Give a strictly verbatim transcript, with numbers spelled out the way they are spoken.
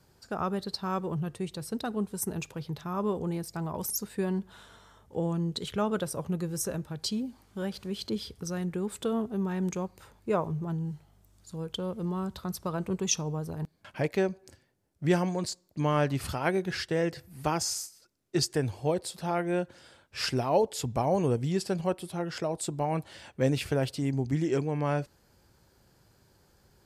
gearbeitet habe und natürlich das Hintergrundwissen entsprechend habe, ohne jetzt lange auszuführen. Und ich glaube, dass auch eine gewisse Empathie recht wichtig sein dürfte in meinem Job. Ja, und man sollte immer transparent und durchschaubar sein. Heike, wir haben uns mal die Frage gestellt, was ist denn heutzutage schlau zu bauen oder wie ist denn heutzutage schlau zu bauen, wenn ich vielleicht die Immobilie irgendwann mal